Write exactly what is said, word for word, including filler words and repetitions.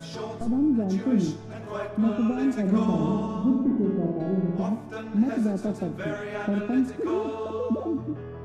अब हम जानते हैं मतदान अधिकारी युद्ध के दौरान मतदाता सबसे सरपंच